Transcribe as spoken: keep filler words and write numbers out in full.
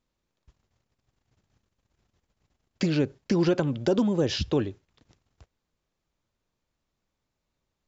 Ты же, ты уже там додумываешь, что ли?